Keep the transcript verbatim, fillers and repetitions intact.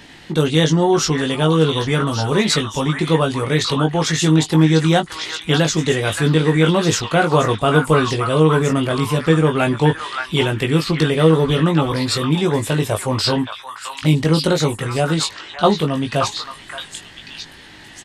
Dos días nuevos, subdelegado del Gobierno en Ourense. El político Valdeorrés tomó posesión este mediodía en la subdelegación del Gobierno de su cargo, arropado por el delegado del Gobierno en Galicia, Pedro Blanco, y el anterior subdelegado del Gobierno en Ourense, Emilio González Afonso, entre otras autoridades autonómicas.